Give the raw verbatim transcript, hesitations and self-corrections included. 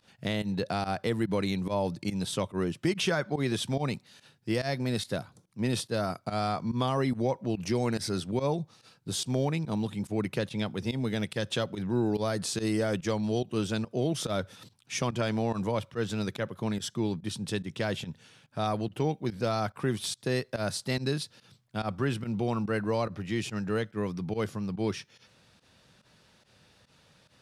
and uh, everybody involved in the Socceroos. Big show for you this morning. The Ag Minister, Minister uh, Murray Watt, will join us as well this morning. I'm looking forward to catching up with him. We're going to catch up with Rural Aid C E O John Walters and also Shante Moran, Vice President of the Capricornia School of Distance Education. Uh, we'll talk with uh, Kriv St- uh, Stenders, uh, Brisbane born and bred writer, producer and director of The Boy from the Bush.